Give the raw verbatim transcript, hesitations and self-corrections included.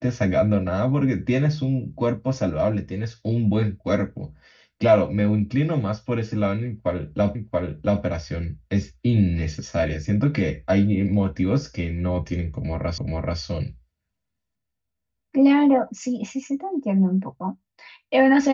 estés sacando nada porque tienes un cuerpo saludable, tienes un buen cuerpo. Claro, me inclino más por ese lado en el cual la, en el cual la operación es innecesaria. Siento que hay motivos que no tienen como, raz- como razón. Claro, sí, sí, sí te entiendo un poco. Eh, bueno,